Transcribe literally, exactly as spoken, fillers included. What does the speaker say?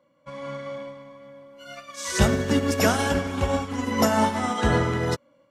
Something's got